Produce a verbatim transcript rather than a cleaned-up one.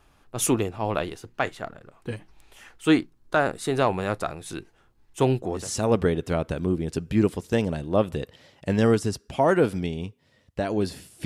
那苏联后来也是败下来了。对，所以但现在我们要讲的是中国 celebrated throughout that movie. It's a beautiful thing, and I loved it. And there was this part of me that was